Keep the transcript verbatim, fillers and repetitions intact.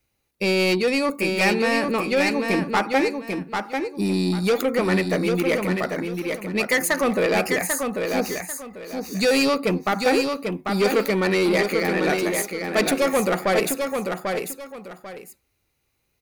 Eh, yo digo que eh, gana, no, yo digo que empatan, no, yo digo que empatan y yo creo que Mane también diría que empatan. Necaxa contra el Atlas. contra el Atlas. Yo digo que empatan, yo digo que empatan y yo creo que Mane diría que gana el Atlas. Pachuca contra Juárez. Pachuca contra Juárez.